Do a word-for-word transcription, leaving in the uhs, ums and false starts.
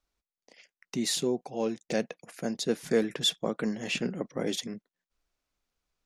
The so-called Tet Offensive failed to spark a national uprising.